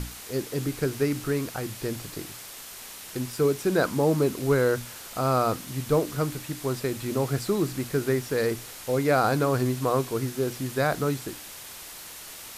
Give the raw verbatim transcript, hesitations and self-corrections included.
and, and because they bring identity. And so it's in that moment where uh, you don't come to people and say, do you know Jesus? Because they say, oh yeah, I know him, he's my uncle, he's this, he's that. No, you say,